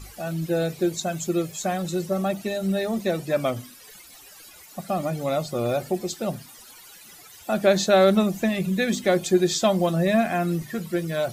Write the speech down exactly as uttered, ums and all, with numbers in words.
and uh, do the same sort of sounds as they're making in the audio demo. I can't imagine what else they're there for, but still. Okay, so another thing you can do is go to this song one here, and could bring a